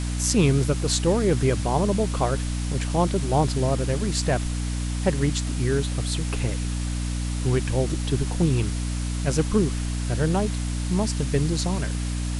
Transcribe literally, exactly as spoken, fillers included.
It seems that the story of the abominable cart, which haunted Launcelot at every step, had reached the ears of Sir Kay, who had told it to the Queen, as a proof that her knight must have been dishonored.